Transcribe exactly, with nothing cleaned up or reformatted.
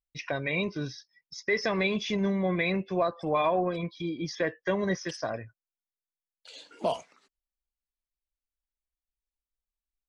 medicamentos, especialmente num momento atual em que isso é tão necessário? Bom,